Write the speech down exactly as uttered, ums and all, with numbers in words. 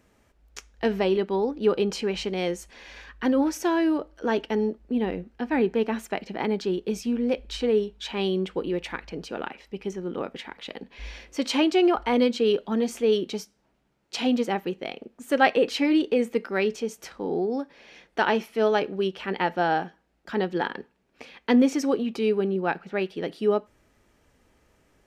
available your intuition is. And also, like, and you know, a very big aspect of energy is you literally change what you attract into your life because of the law of attraction. So changing your energy honestly just changes everything. So like, it truly is the greatest tool that I feel like we can ever kind of learn. And this is what you do when you work with Reiki. Like, you are